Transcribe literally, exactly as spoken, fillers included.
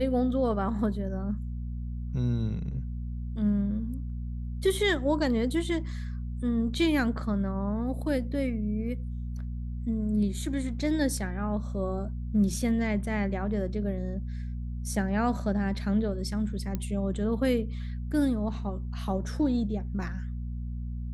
非工作吧，我觉得。嗯嗯，就是我感觉就是，嗯，这样可能会对于，嗯，你是不是真的想要和你现在在了解的这个人，想要和他长久的相处下去，我觉得会更有好好处一点吧。